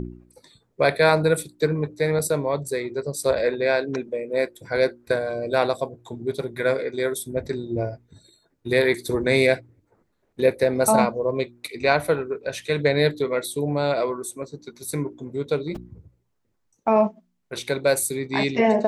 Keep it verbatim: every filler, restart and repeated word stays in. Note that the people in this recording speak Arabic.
وبعد كده عندنا في الترم التاني مثلا مواد زي داتا سا... اللي هي علم البيانات، وحاجات آه، لها علاقة بالكمبيوتر الجرا... اللي هي الرسومات ال- اللي هي الإلكترونية، اللي هي بتعمل مثلا على اه. برامج، اللي عارفة الأشكال البيانية اللي بتبقى مرسومة أو الرسومات اللي بتترسم بالكمبيوتر دي، اه. أشكال بقى ثري دي اللي عارفاها.